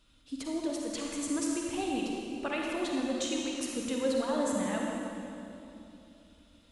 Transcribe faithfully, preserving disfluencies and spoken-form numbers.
He told us the taxes must be paid, but I thought another two weeks would do as well as now.